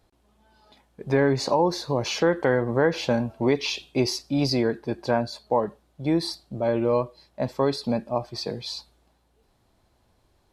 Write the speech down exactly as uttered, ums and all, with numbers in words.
There is also a shorter version which is easier to transport, used by law enforcement officers.